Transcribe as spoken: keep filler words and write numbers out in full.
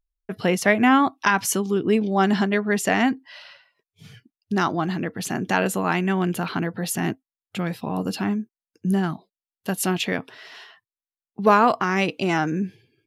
place right now? Absolutely. one hundred percent. Not one hundred percent. That is a lie. No one's one hundred percent joyful all the time. No, that's not true. While I am